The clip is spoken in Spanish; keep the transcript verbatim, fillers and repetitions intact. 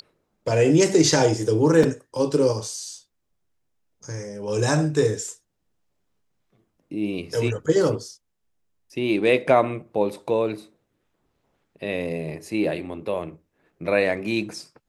Para Iniesta y Xavi, ¿se te ocurren otros eh, volantes Y sí, europeos? sí, Beckham, Paul Scholes, eh, sí, hay un montón. Ryan Giggs.